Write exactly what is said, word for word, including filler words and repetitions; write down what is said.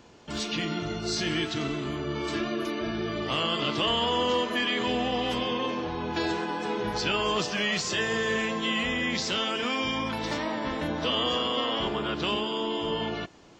引き継ぐあなたビリゴ Just vi salut,